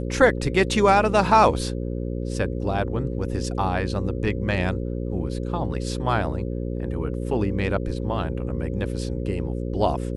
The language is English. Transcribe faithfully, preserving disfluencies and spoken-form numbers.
trick to get you out of the house," said Gladwin, with his eyes on the big man, who was calmly smiling and who had fully made up his mind on a magnificent game of bluff.